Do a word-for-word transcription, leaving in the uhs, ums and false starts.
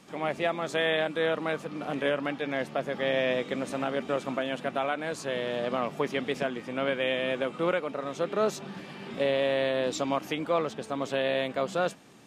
Como decíamos eh, anteriormente, anteriormente en el espacio que, que nos han abierto los compañeros catalanes, eh, bueno, el juicio empieza el diecinueve de octubre contra nosotros. Eh, somos cinco los que estamos encausados.